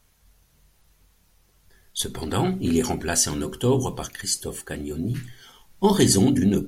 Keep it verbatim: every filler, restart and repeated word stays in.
Cependant, il est remplacé en octobre par Christophe Cagnoni en raison d'une